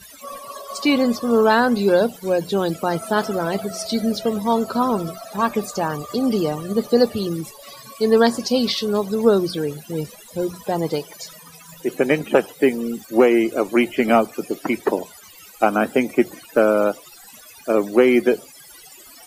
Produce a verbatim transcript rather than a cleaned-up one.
Students from around Europe were joined by satellite with students from Hong Kong, Pakistan, India and the Philippines in the recitation of the Rosary with Pope Benedict. It's an interesting way of reaching out to the people, and I think it's uh, a way that